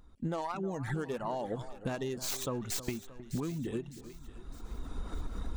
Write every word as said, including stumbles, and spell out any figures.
No, I weren't hurt at all. That is, so to speak, wounded.